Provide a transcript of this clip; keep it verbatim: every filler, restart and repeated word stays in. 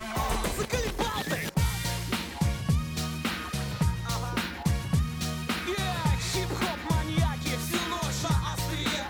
Хип-хоп маньяки всю ночь на острие